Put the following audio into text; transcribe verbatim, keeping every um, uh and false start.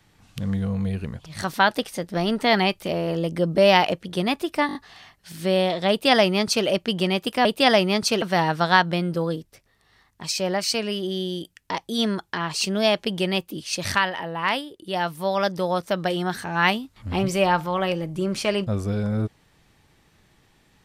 הם יהיו מהירים יותר. חפרתי קצת באינטרנט לגבי האפיגנטיקה, וראיתי על העניין של אפיגנטיקה, ראיתי על העניין של והעברה הבין-דורית. השאלה שלי היא, האם השינוי האפיגנטי שחל עליי יעבור לדורות הבאים אחריי? האם זה יעבור לילדים שלי? אז